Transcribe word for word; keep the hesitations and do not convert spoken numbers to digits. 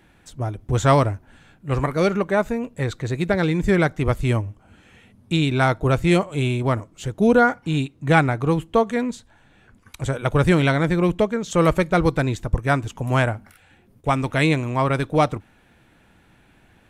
Vale, pues ahora, los marcadores lo que hacen es que se quitan al inicio de la activación. Y la curación, y bueno, se cura y gana Growth Tokens. O sea, la curación y la ganancia de Growth Tokens solo afecta al botanista, porque antes, como era cuando caían en una hora de cuatro,